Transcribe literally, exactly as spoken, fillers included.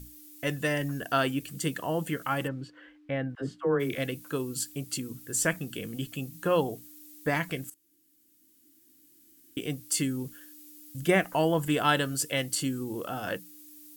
and then uh, you can take all of your items and the story, and it goes into the second game, and you can go back and forth into get all of the items and to uh,